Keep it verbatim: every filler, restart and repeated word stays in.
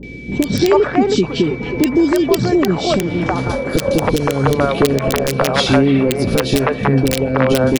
خیلی کوچیکه به بزرگی خودش شده. خب تو که نمک که هرچی وظیفشه این داره انجام